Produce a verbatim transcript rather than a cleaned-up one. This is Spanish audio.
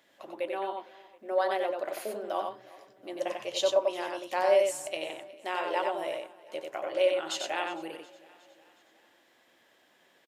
como que no, no van a lo profundo, mientras que yo con mis amistades, eh, nada, hablamos de, de problemas, lloramos, gritamos.